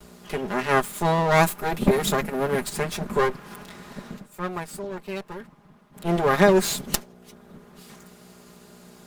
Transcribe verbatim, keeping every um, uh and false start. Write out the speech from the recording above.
Can, I have full off-grid here, so I can run an extension cord from my solar camper into our house.